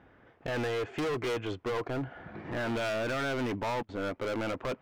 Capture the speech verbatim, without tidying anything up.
and the fuel gauge is broken, and uh, I don't have any bulbs in it, but I'm going to put